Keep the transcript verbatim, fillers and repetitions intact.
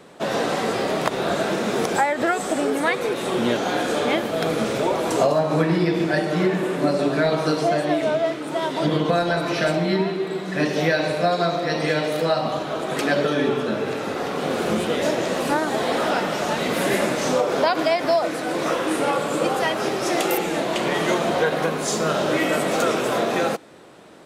Аирдроп принимать? Нет. Нет? Алагулиев Адиль, Мазукравцев Салим, Курбанов Шамиль, Кадиарсланов Кадиарслан. Приготовиться. Там дай дочь.